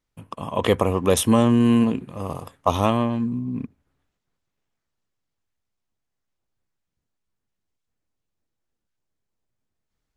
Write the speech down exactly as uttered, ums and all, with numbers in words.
Oke, private placement, eh, paham.